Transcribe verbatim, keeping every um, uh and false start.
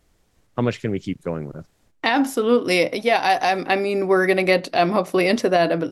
how much can we keep going with? Absolutely. Yeah, I, I, I mean, we're going to get um, hopefully into that a,